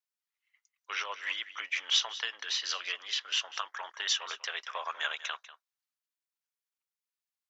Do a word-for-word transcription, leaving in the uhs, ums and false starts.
Aujourd'hui, plus d'une centaine de ces organismes sont implantés sur le territoire américain.